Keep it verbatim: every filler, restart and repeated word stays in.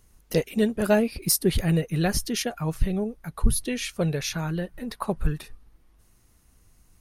Der Innenbereich ist durch eine elastische Aufhängung akustisch von der Schale entkoppelt.